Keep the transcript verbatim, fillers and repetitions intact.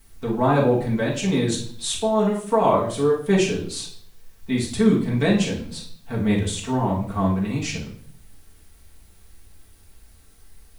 The rival convention is spawn of frogs or fishes. These two conventions have made a strong combination.